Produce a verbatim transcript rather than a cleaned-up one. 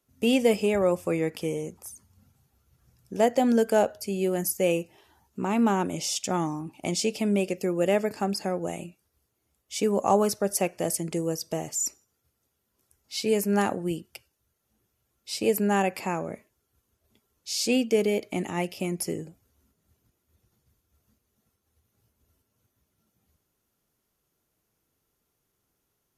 Be the hero for your kids. Let them look up to you and say, my mom is strong and she can make it through whatever comes her way. She will always protect us and do what's best. She is not weak. She is not a coward. She did it and I can too.